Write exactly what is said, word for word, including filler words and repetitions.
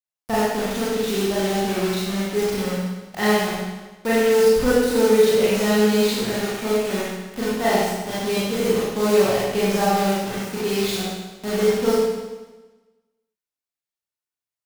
fact of Turkish that original Britain, and when he was put to a rigid examination under torture, confessed that he had hidden oil at Genzaro's instigation, and they took